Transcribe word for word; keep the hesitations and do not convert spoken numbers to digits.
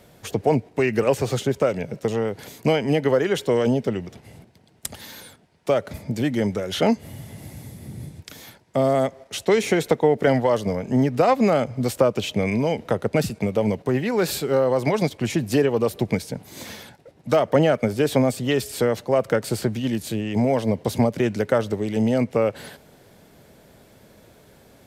чтобы он поигрался со шрифтами. Это же... Но мне говорили, что они это любят. Так, двигаем дальше. А, что еще из такого прям важного? Недавно достаточно, ну, как относительно давно, появилась а, возможность включить дерево доступности. Да, понятно, здесь у нас есть вкладка Accessibility, и можно посмотреть для каждого элемента,